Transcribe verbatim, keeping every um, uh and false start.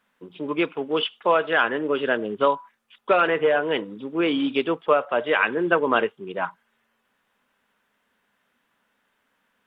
중국이 보고 싶어하지 않은 것이라면서 국가 간의 대항은 누구의 이익에도 부합하지 않는다고 말했습니다.